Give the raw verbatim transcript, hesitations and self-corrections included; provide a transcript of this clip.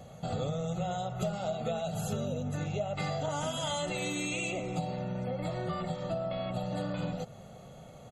Kenapa gak setiap hari